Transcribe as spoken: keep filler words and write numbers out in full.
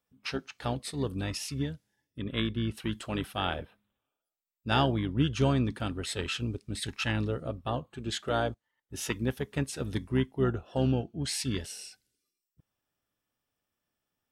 Church Council of Nicaea in A D three twenty-five. Now we rejoin the conversation with Mister Chandler about to describe the significance of the Greek word homoousios.